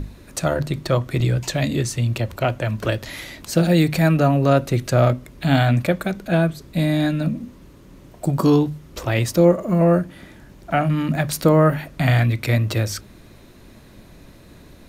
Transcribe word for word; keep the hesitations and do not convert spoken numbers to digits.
Start TikTok video trend using CapCut template. So you can download TikTok and CapCut apps in Google Play Store or um, App Store, and you can just